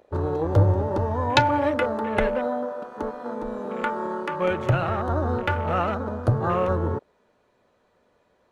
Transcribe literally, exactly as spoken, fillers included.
बजा